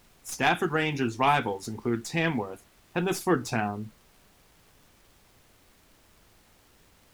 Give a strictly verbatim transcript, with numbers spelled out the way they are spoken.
Stafford Rangers rivals include Tamworth, Hednesford Town,